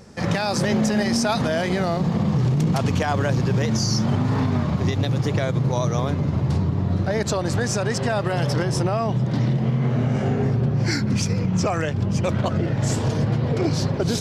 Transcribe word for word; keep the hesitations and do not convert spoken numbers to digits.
The car's venting, it sat there, you know. Had the carburettor to bits, but it'd never tick over quite right. I hear Tony's missus had his carburettor to bits and all. Sorry, it's all right. I just